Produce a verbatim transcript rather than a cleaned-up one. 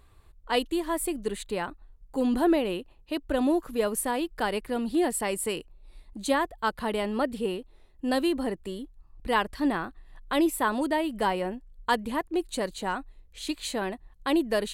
ऐतिहासिकदृष्ट्या, कुंभमेळे हे प्रमुख व्यावसायिक कार्यक्रमही असायचे, ज्यात आखाड्यांमध्ये नवी भरती, प्रार्थना आणि सामुदायिक गायन, आध्यात्मिक चर्चा, शिक्षण आणि दर्शन